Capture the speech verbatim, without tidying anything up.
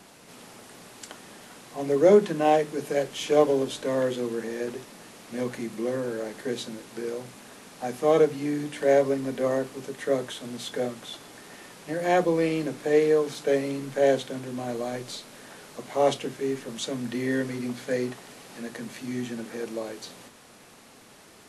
On the road tonight with that shovel of stars overhead, milky blur I christen it, Bill, I thought of you traveling the dark with the trucks and the skunks. Near Abilene a pale stain passed under my lights, apostrophe from some deer meeting fate in a confusion of headlights.